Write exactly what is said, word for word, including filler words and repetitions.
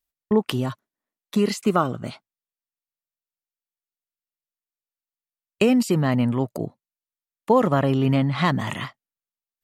Lukija Kirsti Valve. Ensimmäinen luku. Porvarillinen hämärä.